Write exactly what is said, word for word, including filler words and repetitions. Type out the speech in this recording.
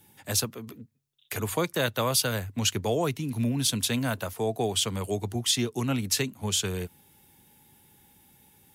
Altså, kan du frygte, at der også er måske borgere i din kommune, som tænker, at der foregår, som Roger Buch siger, underlige ting hos... Øh